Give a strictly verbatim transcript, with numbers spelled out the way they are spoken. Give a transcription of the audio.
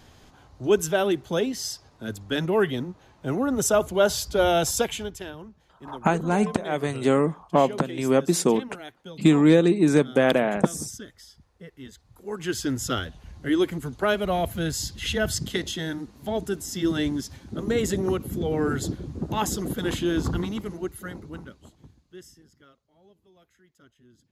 Woods Valley Place, that's Bend, Oregon, and we're in the southwest uh, section of town. I like the Avenger of the new episode. He really is a badass. It is gorgeous inside. Are you looking for private office, chef's kitchen, vaulted ceilings, amazing wood floors, awesome finishes, I mean even wood framed windows. This has got all of the luxury touches